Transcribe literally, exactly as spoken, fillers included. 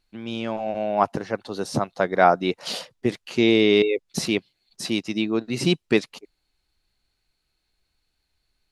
mio a trecentosessanta gradi, perché sì, sì, ti dico di sì perché